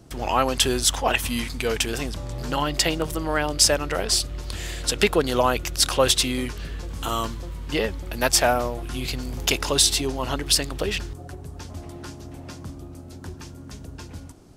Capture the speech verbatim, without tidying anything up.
The one I went to, there's quite a few you can go to. I think there's nineteen of them around San Andreas. So pick one you like, it's close to you. Um, yeah, and that's how you can get closer to your one hundred percent completion.